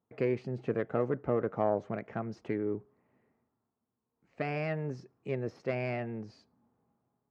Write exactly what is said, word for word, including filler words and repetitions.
modifications to their COVID protocols when it comes to fans in the stands